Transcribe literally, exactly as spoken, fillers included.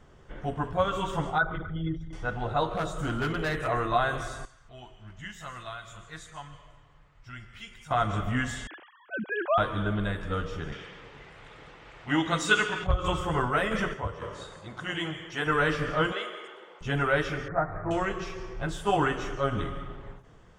for proposals from I P Ps that will help us to eliminate our reliance or reduce our reliance on Eskom during peak times of use by eliminate load shedding. We will consider proposals from a range of projects, including generation only, generation plus storage, and storage only.